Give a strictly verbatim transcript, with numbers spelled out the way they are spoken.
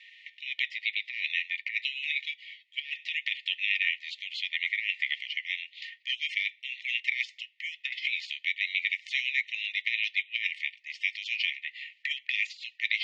competitività nel mercato unico, quattro per tornare al discorso dei migranti che facevamo poco fa, un contrasto più deciso per l'immigrazione con un livello di welfare, di stato sociale più basso per i